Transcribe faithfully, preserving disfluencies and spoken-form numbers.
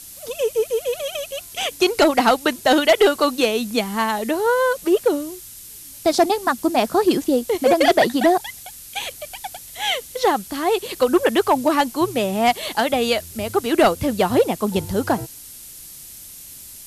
Chính câu Đạo Minh Tự đã đưa con về nhà đó, biết không? Tại sao nét mặt của mẹ khó hiểu vậy? Mẹ đang nghĩ bậy gì đó? Ràm Thái, con đúng là đứa con ngoan của mẹ. Ở đây mẹ có biểu đồ theo dõi nè, con nhìn thử coi.